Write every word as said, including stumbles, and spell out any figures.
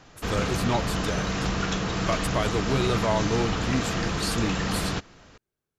is not dead, but by the will of our Lord Jesus sleeps.